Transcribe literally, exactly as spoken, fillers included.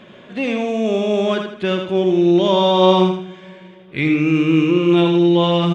واتقوا الله إن الله